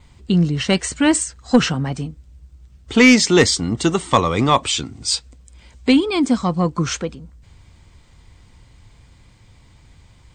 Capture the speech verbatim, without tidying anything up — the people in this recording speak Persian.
انگلیش اکسپرس خوش آمدین. Please listen to the following options. به این انتخاب‌ها گوش بدین.